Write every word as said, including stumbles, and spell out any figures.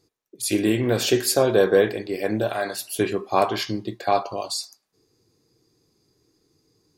Sie legen das Schicksal der Welt in die Hände eines psychopathischen Diktators.